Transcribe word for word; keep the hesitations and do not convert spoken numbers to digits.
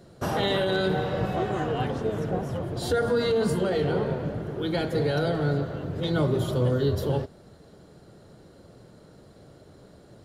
And several years later, we got together, and you know the story. It's all